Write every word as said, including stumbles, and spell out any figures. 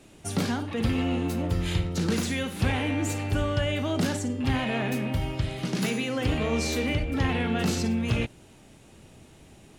Company to its real friends, the label doesn't matter. Maybe labels shouldn't matter much to me.